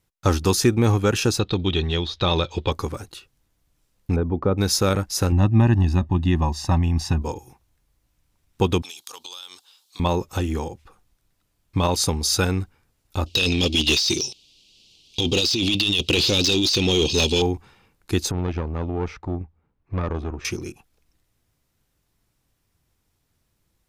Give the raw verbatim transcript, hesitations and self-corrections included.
Až do siedmeho verša sa to bude neustále opakovať. Nebukadnesar sa nadmerne zapodieval samým sebou. Podobný problém mal aj Job. Mal som sen a ten ma vydesil. Obrazy videnia prechádzajúce mojou hlavou, keď som ležal na lôžku, ma rozrušili.